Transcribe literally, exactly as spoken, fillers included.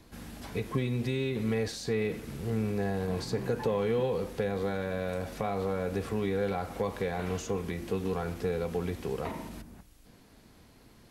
e quindi messe in seccatoio per far defluire l'acqua che hanno assorbito durante la bollitura.